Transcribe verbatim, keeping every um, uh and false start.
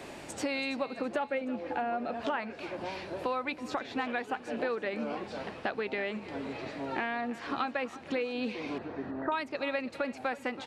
to what we call dubbing um, a plank for a reconstruction Anglo-Saxon building that we're doing, and I'm basically trying to get rid of any twenty-first century